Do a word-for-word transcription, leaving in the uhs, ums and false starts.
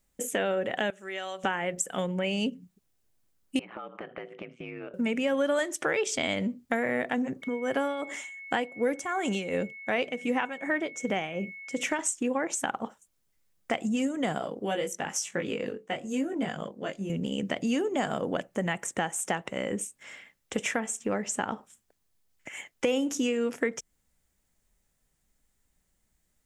episode of Real Vibes Only. We hope that this gives you maybe a little inspiration or a little, like we're telling you, right? If you haven't heard it today, to trust yourself, that you know what is best for you, that you know what you need, that you know what the next best step is, to trust yourself. Thank you for